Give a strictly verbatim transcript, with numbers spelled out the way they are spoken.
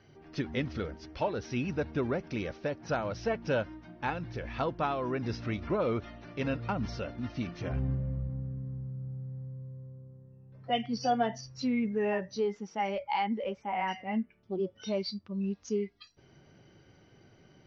to influence policy that directly affects our sector and to help our industry grow in an uncertain future. Thank you so much to the G S S A and the S A I Bank for the application for me to